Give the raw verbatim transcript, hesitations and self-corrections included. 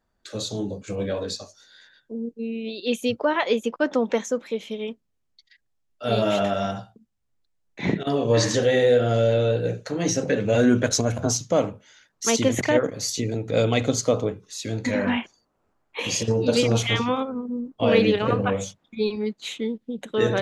toute façon, donc je regardais ça. Oui, et c'est quoi, et c'est quoi ton perso préféré? Et je te- Euh, non, bah, je dirais, euh, comment il s'appelle? Bah, le personnage principal, Michael Stephen Scott? Carell, Stephen, euh, Michael Scott, oui, Stephen Carell. Ouais. C'est mon Il est personnage principal. vraiment, Ouais, ouais, il il est est très vraiment drôle. particulier, il me tue, il est trop Et drôle.